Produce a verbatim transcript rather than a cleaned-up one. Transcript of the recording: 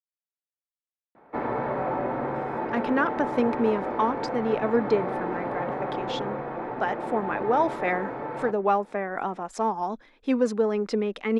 I cannot bethink me of aught that he ever did for my gratification, but for my welfare, for the welfare of us all, he was willing to make any